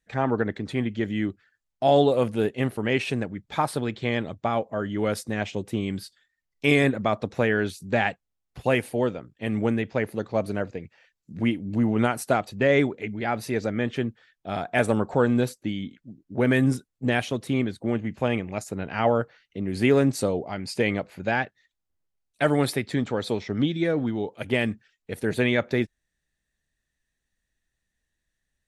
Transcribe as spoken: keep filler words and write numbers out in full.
com. We're going to continue to give you all of the information that we possibly can about our U S national teams and about the players that play for them and when they play for their clubs and everything. We we will not stop today. We obviously, as I mentioned, uh, as I'm recording this, the women's national team is going to be playing in less than an hour in New Zealand. So I'm staying up for that. Everyone stay tuned to our social media. We will, again, if there's any updates,